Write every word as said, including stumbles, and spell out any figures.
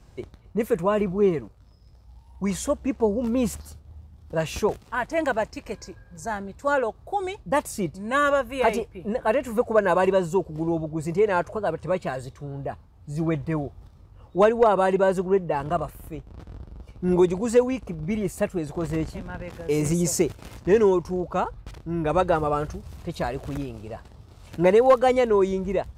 Nife twali bweru. We saw people who missed the show. Atenga ba ticket za mitwalo kumi. That's it. Naba V I P. Kati tuve kuba nabali bazzo okugula obuguzi nti na tukwaga tebakyazitunda ziweddewo. Waliwo abali baziguledda nga baffe. Ngojiguze week bbiri esatu ezikoze eki eziyise. Neno otuuka nga bagamba abantu tekyali kuyingira. Nga ne waganya no yingira